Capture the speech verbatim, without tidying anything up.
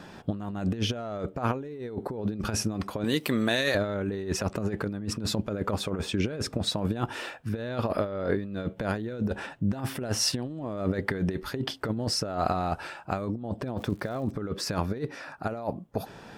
On en a déjà parlé au cours d'une précédente chronique, mais euh, les, certains économistes ne sont pas d'accord sur le sujet. Est-ce qu'on s'en vient vers euh, une période d'inflation euh, avec des prix qui commencent à, à, à augmenter, en tout cas, on peut l'observer. Alors, pour